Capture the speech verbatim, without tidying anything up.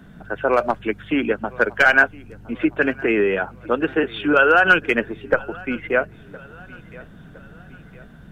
hacerlas más flexibles, más cercanas. Insisto en esta idea, donde es el ciudadano el que necesita justicia